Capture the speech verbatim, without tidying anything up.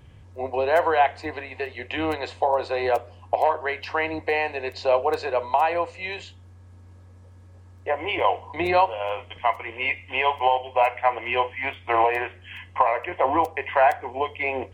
whatever activity that you're doing as far as a, a heart rate training band, and it's, uh, what is it, a MyoFuse? Yeah, Mio. Mio? Uh, the company, Mio Global dot com, the MyoFuse, their latest product. Just a real attractive-looking